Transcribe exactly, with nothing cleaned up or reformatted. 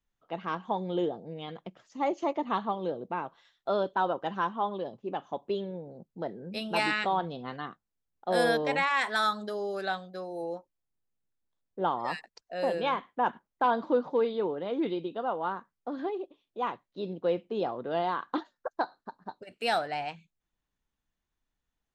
กระทะทองเหลืองอย่างเงี้ยใช่ใช่กระทะทองเหลืองหรือเปล่าเออเตาแบบกระทะทองเหลืองที่แบบเขาปิ้งเหมือนปิ้งย่างบาร์บีคอนอย่างนั้นอ่ะเออเออก็ได้ลองดูลองดูหรอเอแต่เนี่ยอแบบตอนคุยคุยอยู่เนี่ยอยู่ดีๆก็แบบว่าเอ้ยอยากกินก๋วยเตี๋ยวด้วยอ่ะ ก๋วยเตี๋ยวแหละ